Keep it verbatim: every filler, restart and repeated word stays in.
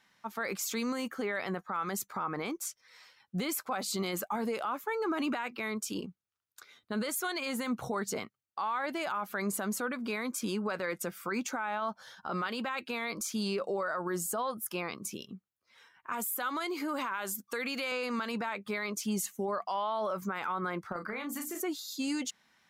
Offer extremely clear and the promise prominent. This question is, are they offering a money-back guarantee? Now, this one is important. Are they offering some sort of guarantee, whether it's a free trial, a money-back guarantee, or a results guarantee? As someone who has thirty-day money-back guarantees for all of my online programs, this is a huge